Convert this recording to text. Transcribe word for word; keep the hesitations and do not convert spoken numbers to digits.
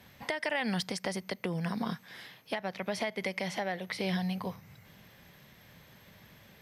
Aika rennosti sitä sitten duunaamaan. Jäpät rupesi heti tekemään sävellyksiä ihan niin kuin